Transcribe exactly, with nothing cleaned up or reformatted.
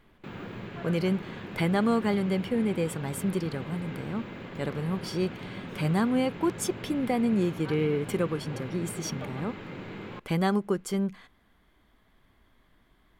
오늘은 대나무와 관련된 표현에 대해서 말씀드리려고 하는데요. 여러분 혹시 대나무에 꽃이 핀다는 얘기를 들어보신 적이 있으신가요? 대나무 꽃은